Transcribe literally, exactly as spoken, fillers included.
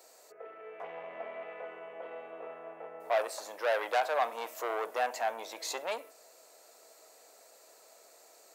Hi, this is Andrea Ridato. I'm here for Downtown Music Sydney.